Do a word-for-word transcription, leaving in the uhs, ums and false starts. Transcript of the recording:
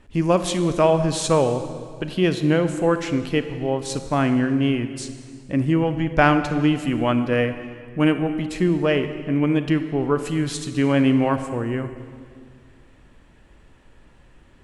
He loves you with all his soul, but he has no fortune capable of supplying your needs, and he will be bound to leave you one day, when it will be too late and when the Duke will refuse to do any more for you.